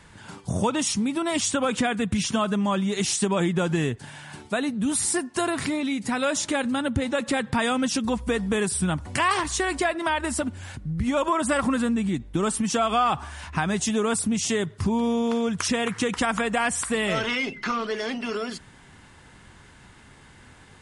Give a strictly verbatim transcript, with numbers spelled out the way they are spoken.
خودش میدونه اشتباه کرده، پیشنهاد مالی اشتباهی داده، ولی دوستت داره، خیلی تلاش کرد، منو پیدا کرد، پیامشو گفت بهت برسونم. قهر چرا کردی مرد حسابی؟ بیا برو سر خونه زندگی. درست میشه آقا، همه چی درست میشه، پول چرک کف دسته. آره کاملا درست.